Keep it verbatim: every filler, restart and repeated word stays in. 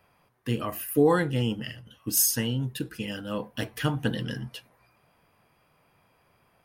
They are four gay men who sing to piano accompaniment.